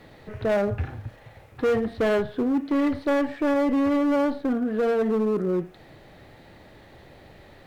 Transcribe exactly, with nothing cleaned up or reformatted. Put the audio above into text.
Când săsute să-și răi la sângelul